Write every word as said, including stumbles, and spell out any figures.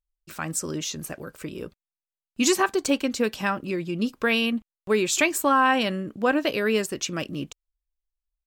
find solutions that work for you. You just have to take into account your unique brain, where your strengths lie, and what are the areas that you might need.